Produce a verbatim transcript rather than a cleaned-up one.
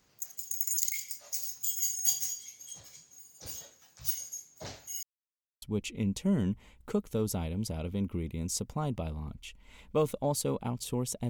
which in turn cook those items out of ingredients supplied by Launch. Both also outsource